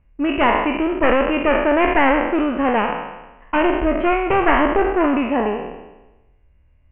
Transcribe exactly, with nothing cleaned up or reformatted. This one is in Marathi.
मी टॅक्सीतून परत येत असताना पाऊस सुरू झाला आणि प्रचंड वाहतूक कोंडी झाली.